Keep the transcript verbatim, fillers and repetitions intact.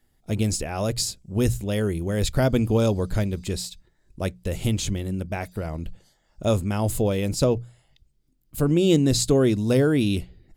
against Alex with Larry, whereas Crabbe and Goyle were kind of just like the henchmen in the background of Malfoy. And so for me in this story, Larry